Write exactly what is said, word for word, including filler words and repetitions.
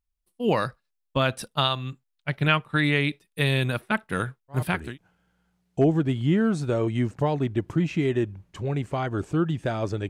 before, but um, I can now create an effector. An effector. Over the years, though, you've probably depreciated twenty-five or thirty thousand